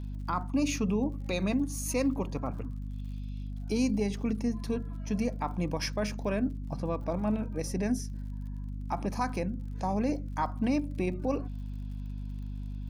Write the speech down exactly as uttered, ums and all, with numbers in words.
আপনি শুধু payment send করতে পারবেন। এই দেশগুলিতে যদি আপনি বসবাস করেন অথবা পার্মানেন্ট রেসিডেন্স আপনি থাকেন, তাহলে আপনি পেপ্যাল